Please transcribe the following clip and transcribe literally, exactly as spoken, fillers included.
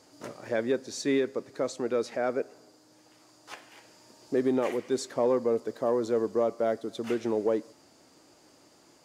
Uh, I have yet to see it, but the customer does have it. Maybe not with this color, but if the car was ever brought back to its original white